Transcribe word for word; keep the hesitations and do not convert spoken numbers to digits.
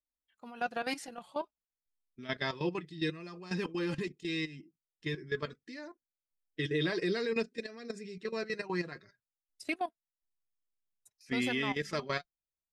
Como la otra vez se enojó. La cagó porque llenó la weá de hueones que, que de partida. El, el, el Ale nos tiene mal, así que qué weá viene a huear acá. Sí, po. Sí, Entonces no. esa weá.